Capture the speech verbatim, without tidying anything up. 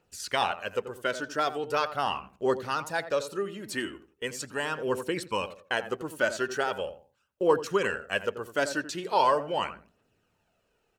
Scott at the professor travel dot com, or contact us through YouTube, Instagram, or Facebook at The Professor Travel, or Twitter at The Professor T R one.